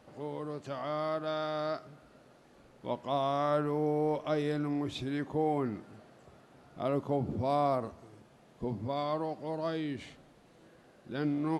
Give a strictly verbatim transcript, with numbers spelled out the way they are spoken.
يقول تعالى: وقالوا أي المشركون الكفار كفار قريش لن